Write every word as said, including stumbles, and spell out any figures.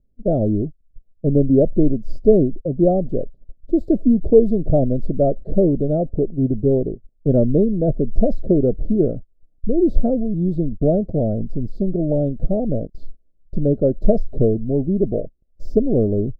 value, and then the updated state of the object. Just a few closing comments about code and output readability. In our main method test code up here, notice how we're using blank lines and single line comments to make our test code more readable. Similarly,